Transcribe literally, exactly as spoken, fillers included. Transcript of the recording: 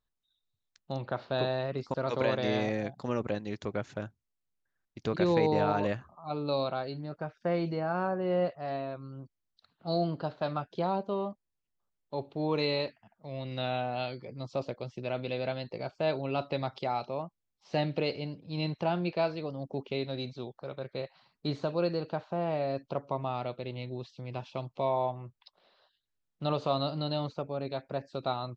Un Co- caffè come lo prendi, ristoratore. come lo prendi il tuo caffè? Il tuo caffè Io, ideale? allora, il mio caffè ideale è mm, o un caffè macchiato oppure un, eh, non so se è considerabile veramente caffè, un latte macchiato, sempre in, in entrambi i casi con un cucchiaino di zucchero, perché il sapore del caffè è troppo amaro per i miei gusti, mi lascia un po', non lo so, no- non è un sapore che apprezzo tanto.